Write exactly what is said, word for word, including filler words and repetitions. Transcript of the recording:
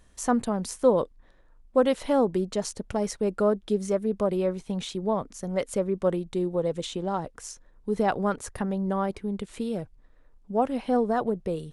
sometimes thought, what if hell be just a place where God gives everybody everything she wants and lets everybody do whatever she likes, without once coming nigh to interfere? What a hell that would be!